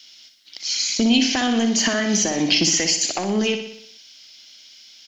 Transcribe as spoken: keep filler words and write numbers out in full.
The Newfoundland time zone consists only of